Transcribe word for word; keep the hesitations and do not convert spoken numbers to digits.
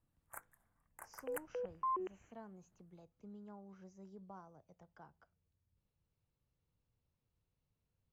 Слушай, засранности, блядь, ты меня уже заебала, это как?